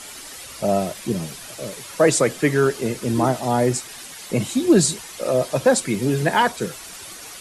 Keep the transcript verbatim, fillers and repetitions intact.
uh, you know, uh, Christ-like figure in, in my eyes. And he was uh, a thespian. He was an actor.